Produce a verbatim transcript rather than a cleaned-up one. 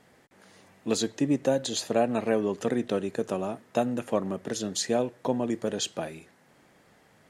Les activitats es faran arreu del territori català tant de forma presencial com a l'hiperespai.